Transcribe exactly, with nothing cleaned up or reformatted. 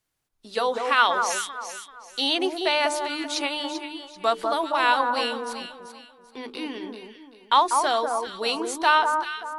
Your house, any fast food chain, Buffalo Wild Wings. Mm-mm. Also, Wingstop,